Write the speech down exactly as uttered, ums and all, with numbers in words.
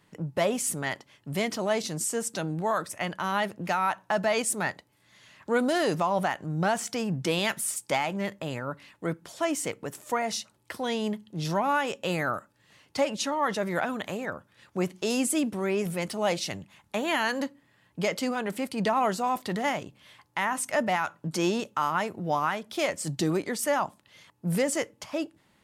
basement ventilation system works, and I've got a basement. Remove all that musty, damp, stagnant air. Replace it with fresh, clean, dry air. Take charge of your own air with Easy Breathe ventilation and get two hundred fifty dollars off today. Ask about D I Y kits. Do it yourself. Visit take